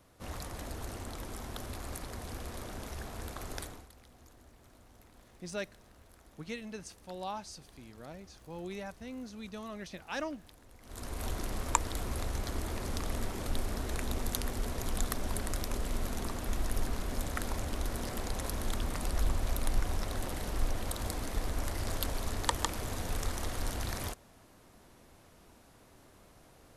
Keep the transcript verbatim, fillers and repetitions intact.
He's like, we get into this philosophy, right? Well, we have things we don't understand. I don't...